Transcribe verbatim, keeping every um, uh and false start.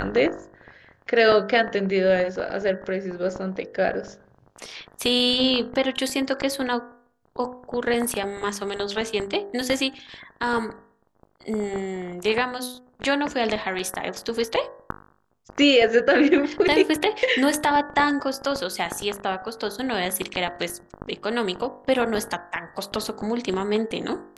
grandes, creo que han tendido a eso, a ser precios bastante caros. Sí, pero yo siento que es una ocurrencia más o menos reciente. No sé si, am, mm, digamos, yo no fui al de Harry Styles, ¿tú fuiste? Sí, ese también ¿También fui. fuiste? No estaba tan costoso, o sea, sí estaba costoso, no voy a decir que era pues económico, pero no está tan costoso como últimamente, ¿no?